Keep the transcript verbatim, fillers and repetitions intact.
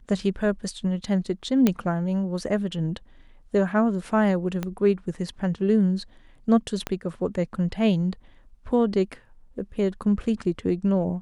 That he purposed an attempt at chimney climbing was evident, though how the fire would have agreed with his pantaloons, not to speak of what they contained, poor Dick appeared completely to ignore.